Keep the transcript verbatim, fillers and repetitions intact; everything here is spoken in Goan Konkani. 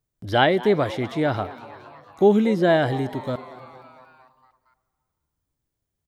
जाय ते भाशेची आहा. कोहली जाय आहली तुका